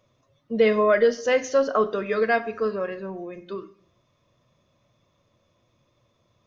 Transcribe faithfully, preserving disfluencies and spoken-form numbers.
Dejó varios textos autobiográficos sobre su juventud.